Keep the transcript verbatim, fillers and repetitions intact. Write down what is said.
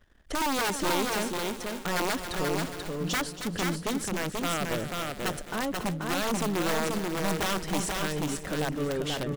Ten years later, I left home just to convince my father that I could rise in the world without his kind collaboration.